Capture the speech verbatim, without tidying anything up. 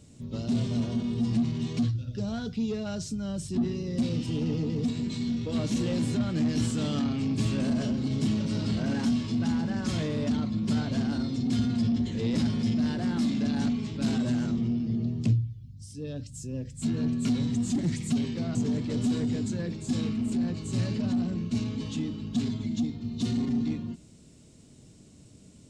Как ясно светит после зоны солнца. Цех, цех, цех, цех, цех, цеха, цеха, цеха, цех, цех, цех, цеха, чик, чик, чик, чик, чик.